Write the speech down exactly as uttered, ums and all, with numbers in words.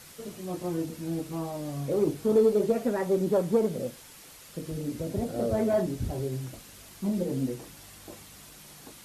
Eu solo di certo vado di soggiorno, perché mi potreste pagare di fare un grande.